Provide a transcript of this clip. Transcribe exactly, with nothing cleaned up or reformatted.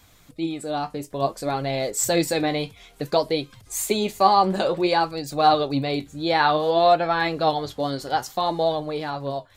These are lapis blocks around here. So, so many. They've got the seed farm that we have as well that we made. Yeah, a lot of iron golem spawns. So let's farm more than we have. Well,